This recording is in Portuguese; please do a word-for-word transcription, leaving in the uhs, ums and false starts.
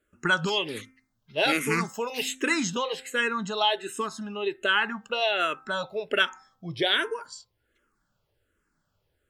para dono. Né? Uhum. Foram, foram os três donos que saíram de lá de sócio minoritário para comprar o Jaguars,